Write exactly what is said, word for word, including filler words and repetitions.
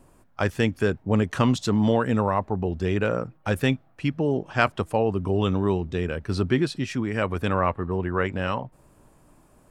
I think that when it comes to more interoperable data, I think people have to follow the golden rule of data, because the biggest issue we have with interoperability right now